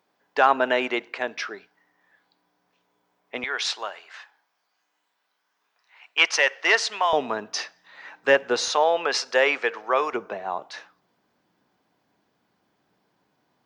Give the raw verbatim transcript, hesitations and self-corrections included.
dominated country, and you're a slave. It's at this moment that the psalmist David wrote about